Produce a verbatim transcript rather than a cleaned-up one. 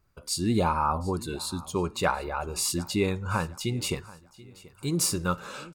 植牙或者是做假牙的时间和金钱。因此呢，